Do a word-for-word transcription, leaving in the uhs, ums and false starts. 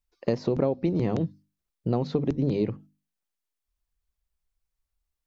É sobre a opinião, não sobre dinheiro.